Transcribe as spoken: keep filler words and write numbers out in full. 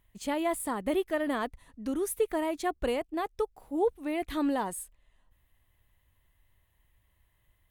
तिच्या या सादरीकरणात दुरुस्ती करायच्या प्रयत्नात तू खूप वेळ थांबलास.